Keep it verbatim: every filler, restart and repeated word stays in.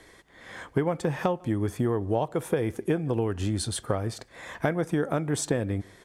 We want to help you with your walk of faith in the Lord Jesus Christ and with your understanding